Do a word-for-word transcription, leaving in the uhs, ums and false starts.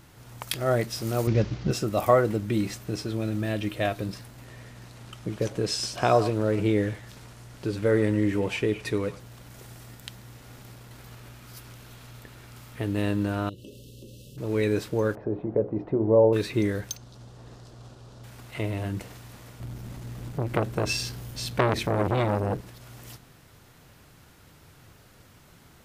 Alright, so now we got, this is the heart of the beast. This is when the magic happens. We've got this housing right here. This very unusual shape to it. And then uh, the way this works is you've got these two rollers here. And I've got this space right here that